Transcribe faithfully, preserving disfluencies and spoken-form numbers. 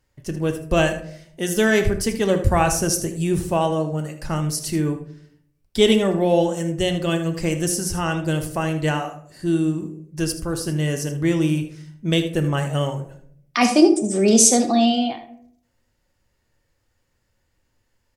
with, but is there a particular process that you follow when it comes to getting a role and then going, okay, this is how I'm going to find out who this person is and really make them my own? I think recently